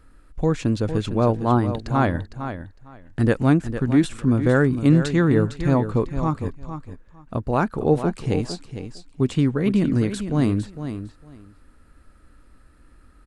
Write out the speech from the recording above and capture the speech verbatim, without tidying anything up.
portions of his well-lined tire, and at length produced from a very interior tailcoat pocket a black oval case, which he radiantly explained